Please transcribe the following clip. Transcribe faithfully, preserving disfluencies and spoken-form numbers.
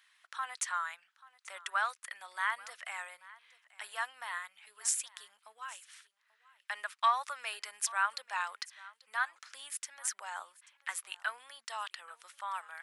Upon a time, there dwelt in the land of Erin a young man who was seeking a wife. And of all the maidens round about, none pleased him as well as the only daughter of a farmer